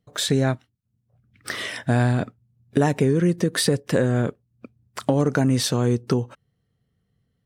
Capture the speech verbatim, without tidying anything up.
Lääkeyritykset organisoitu